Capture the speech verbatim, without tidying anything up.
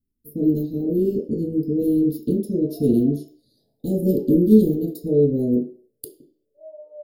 from the Holly-LaGrange interchange of the Indiana Toll Road.